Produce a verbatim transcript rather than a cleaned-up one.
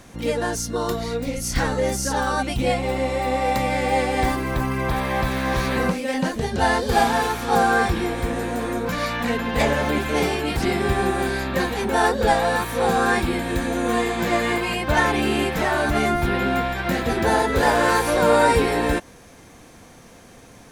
Give us more, it's how this all began. And we got nothing but love for you, and everything you do. Nothing but love for you, and anybody coming through. Nothing but love for you.